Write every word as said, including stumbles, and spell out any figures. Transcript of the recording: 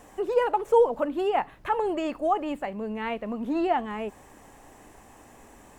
เฮี้ยต้องสู้กับคนเฮี้ยถ้ามึงดีกูก็ดีใส่มึงไงแต่มึงเฮี้ยไง